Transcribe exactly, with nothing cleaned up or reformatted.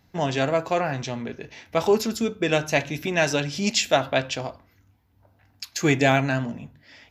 ماجرا و کار رو انجام بده و خودت رو توی بلا تکلیفی نذار. هیچ وقت بچه‌ها توی در نمونین.